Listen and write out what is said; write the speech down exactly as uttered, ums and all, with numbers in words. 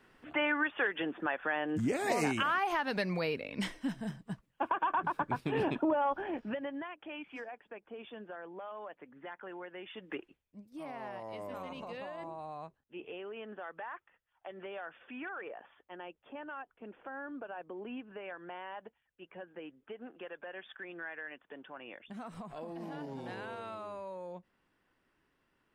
Day resurgence, my friend. Yay! Well, I haven't been waiting. Well, then in that case, your expectations are low. That's exactly where they should be. Yeah. Aww. Is this any good? The aliens are back, and they are furious. And I cannot confirm, but I believe they are mad because they didn't get a better screenwriter, and it's been twenty years. Oh, oh. No.